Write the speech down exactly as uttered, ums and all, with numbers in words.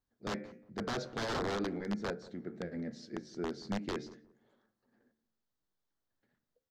like the best player rarely wins that stupid thing. It's it's the sneakiest.